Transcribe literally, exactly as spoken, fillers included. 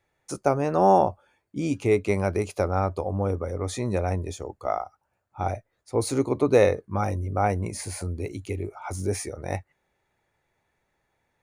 つためのいい経験ができたなと思えばよろしいんじゃないんでしょうか。はい。そうすることで前に前に進んでいけるはずですよね。